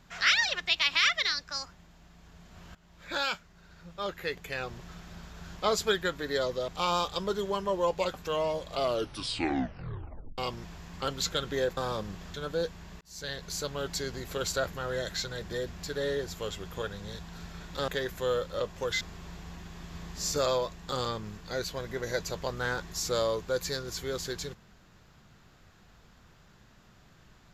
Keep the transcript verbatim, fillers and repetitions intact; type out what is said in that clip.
I don't even think I have an uncle. Ha! Okay, Kim. That was a pretty good video, though. Uh, I'm gonna do one more Roblox for all. Uh, deserve. Um, I'm just gonna be a um of it, similar to the first half of my reaction I did today, as far as recording it. Okay, for a portion. So, um, I just want to give a heads up on that. So that's the end of this video. Stay tuned.